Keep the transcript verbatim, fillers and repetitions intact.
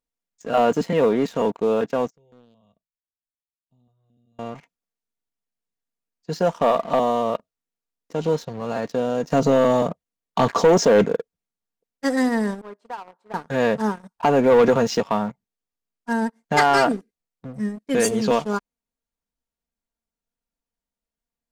呃，之前有一首歌叫做呃，就是和呃叫做什么来着？叫做啊 Closer 的。嗯嗯，我知道，我知道。对，嗯，他的歌我就很喜欢。嗯，那那那你，嗯，对不起，你说。